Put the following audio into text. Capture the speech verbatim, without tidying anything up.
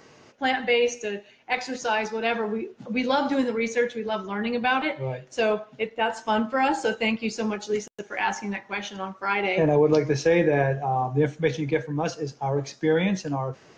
plant-based to exercise, whatever. We we love doing the research. We love learning about it. Right. So it, that's fun for us. So thank you so much, Lisa, for asking that question on Friday. And I would like to say that um, the information you get from us is our experience and our